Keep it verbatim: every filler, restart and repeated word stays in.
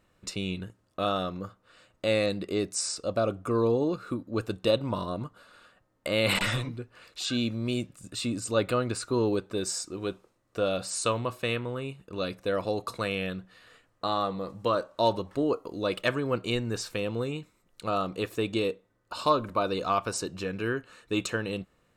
Um, and it's about a girl who with a dead mom, and she meets. She's like going to school with this with the Soma family, like they're a whole clan. Um, but all the boy, like everyone in this family, um, if they get hugged by the opposite gender, they turn in.